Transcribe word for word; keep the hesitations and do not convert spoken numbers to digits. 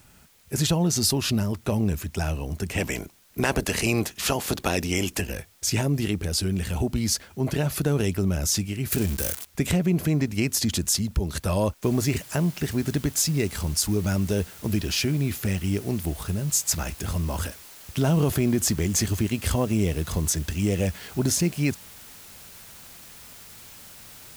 Es ist alles so schnell gegangen für Laura und Kevin. Neben dem Kind arbeiten beide Eltern. Sie haben ihre persönlichen Hobbys und treffen auch regelmässig ihre Freunde. Der Kevin findet, jetzt ist der Zeitpunkt da, wo man sich endlich wieder der Beziehung kann zuwenden und wieder schöne Ferien und Wochenende das Zweite kann machen. Die Laura findet, sie will sich auf ihre Karriere konzentrieren und es sei jetzt